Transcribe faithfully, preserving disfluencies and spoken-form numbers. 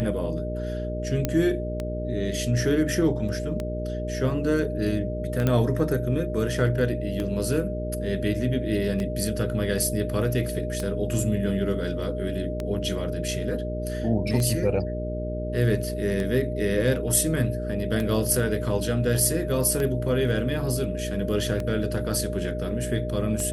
bağlı. Çünkü e, şimdi şöyle bir şey okumuştum. Şu anda e, bir tane Avrupa takımı Barış Alper Yılmaz'ı e, belli bir e, yani bizim takıma gelsin diye para teklif etmişler. otuz milyon euro galiba, öyle o civarda bir şeyler. Oo, çok iyi para. Evet e, ve eğer Osimhen hani ben Galatasaray'da kalacağım derse Galatasaray bu parayı vermeye hazırmış. Hani Barış Alper'le takas yapacaklarmış ve paranın üstüne